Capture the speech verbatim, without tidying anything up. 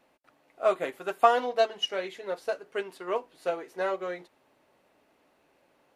Okay, for the final demonstration, I've set the printer up, so it's now going to